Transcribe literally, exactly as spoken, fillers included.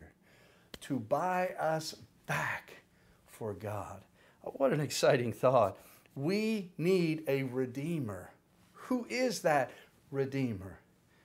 to buy us back for God. What an exciting thought. We need a Redeemer. Who is that Redeemer?